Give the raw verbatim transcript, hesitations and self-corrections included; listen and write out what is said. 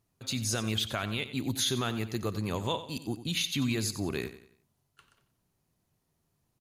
płacić za mieszkanie i utrzymanie tygodniowo i uiścił je z góry.